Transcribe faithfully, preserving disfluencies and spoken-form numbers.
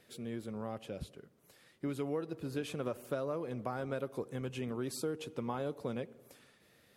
News in Rochester. He was awarded the position of a fellow in biomedical imaging research at the Mayo Clinic.